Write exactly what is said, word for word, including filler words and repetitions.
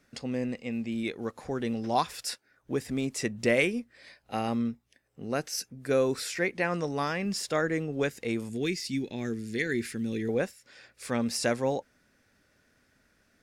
Gentlemen in the recording loft with me today. Um, let's go straight down the line, starting with a voice you are very familiar with from several